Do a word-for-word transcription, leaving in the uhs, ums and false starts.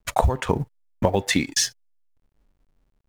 Corto Maltese.